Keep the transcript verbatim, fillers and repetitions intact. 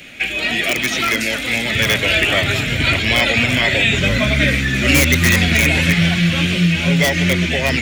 di arbitre suuf moo moo ma tere dox ci kaw ndax maa ko mën maa ko bu nekk fii nii bu baax ku ko xam